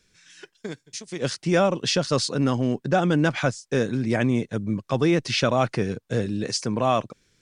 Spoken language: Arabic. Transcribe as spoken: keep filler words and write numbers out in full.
شوفي، اختيار شخص أنه دائما نبحث يعني قضية الشراكة، الاستمرار